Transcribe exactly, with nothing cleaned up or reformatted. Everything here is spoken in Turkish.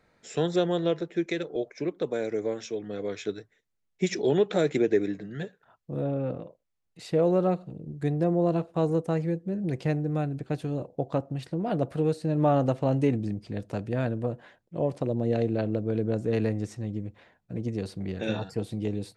Son zamanlarda Türkiye'de okçuluk da bayağı rövanş olmaya başladı. Hiç onu takip edebildin mi? Ee, Şey olarak gündem olarak fazla takip etmedim de kendime hani birkaç o- ok atmışlığım var da profesyonel manada falan değil bizimkiler tabii. Yani bu ortalama yaylarla böyle biraz eğlencesine gibi. Hani gidiyorsun bir yerden He. atıyorsun geliyorsun.